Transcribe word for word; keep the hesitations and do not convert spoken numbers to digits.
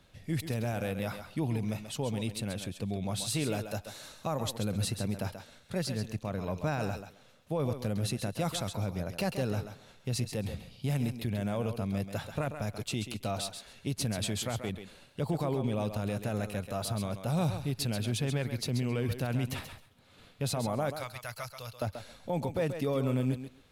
yhteen ääreen ja juhlimme Suomen itsenäisyyttä muun muassa sillä, että arvostelemme sitä, mitä presidenttiparilla on päällä, voivottelemme sitä, että jaksaako he vielä kätellä, ja sitten jännittyneenä odotamme, että räppääkö Cheekki taas itsenäisyysräpin, ja kuka lumilautailija tällä kertaa sanoo, että itsenäisyys ei merkitse minulle yhtään mitään. Ja samaan aikaan pitää katsoa, että onko Pentti Oinonen nyt